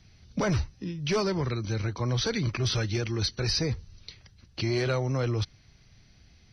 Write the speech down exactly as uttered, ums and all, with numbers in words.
Bueno, yo debo de reconocer, incluso ayer lo expresé, que era uno de los